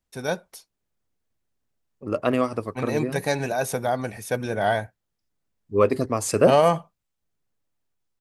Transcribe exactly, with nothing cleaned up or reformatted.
سادات. لا، انهي واحده من فكرني امتى بيها؟ كان الاسد عامل حساب لرعاه؟ هو دي كانت مع السادات؟ اه.